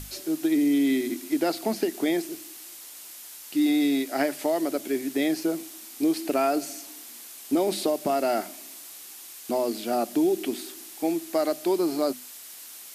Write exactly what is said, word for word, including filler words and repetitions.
e, e das consequências que a reforma da Previdência nos traz, não só para nós já adultos, como para todas as